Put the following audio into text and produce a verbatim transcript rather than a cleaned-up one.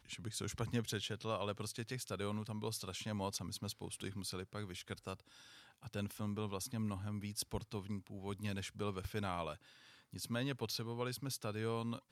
že bych to špatně přečetl, ale prostě těch stadionů tam bylo strašně moc a my jsme spoustu jich museli pak vyškrtat a ten film byl vlastně mnohem víc sportovní původně, než byl ve finále. Nicméně potřebovali jsme stadion